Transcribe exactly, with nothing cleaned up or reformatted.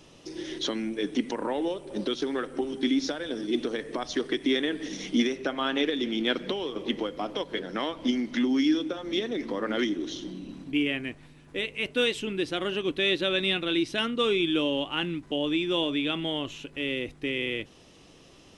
Son de tipo robot, entonces uno los puede utilizar en los distintos espacios que tienen y de esta manera eliminar todo tipo de patógenos, ¿no? Incluido también el coronavirus. Bien. Eh, esto es un desarrollo que ustedes ya venían realizando y lo han podido, digamos, este,